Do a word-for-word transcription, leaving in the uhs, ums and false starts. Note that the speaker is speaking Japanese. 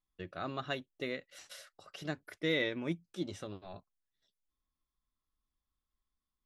というか、あんま入ってこきなくて、もう一気にその、